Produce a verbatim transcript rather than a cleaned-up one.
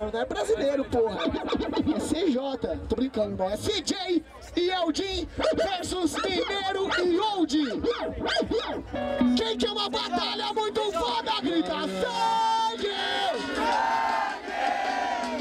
Não é brasileiro, porra. É C J. Tô brincando, irmão. É C J e Eldin versus Mineiro e Old. Quem quer uma batalha muito foda, grita sangue!